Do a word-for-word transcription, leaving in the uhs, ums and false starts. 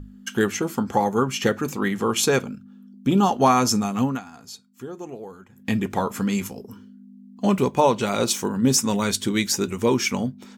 Scripture from Proverbs chapter three, verse seven. Be not wise in thine own eyes, fear the Lord, and depart from evil. I want to apologize for missing the last two weeks of the devotional.